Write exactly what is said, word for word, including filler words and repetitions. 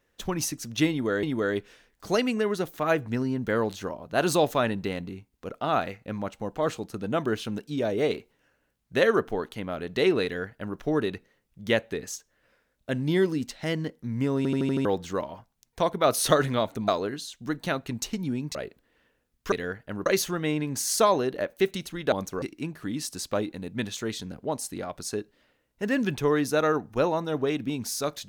twenty-sixth of January, claiming there was a five million barrel draw. That is all fine and dandy, but I am much more partial to the numbers from the E I A. Their report came out a day later and reported, get this, a nearly ten million barrel draw. Talk about starting off the dollars, rig count continuing to right. Later, and price remaining solid at fifty-three dollars to increase despite an administration that wants the opposite, and inventories that are well on their way to being sucked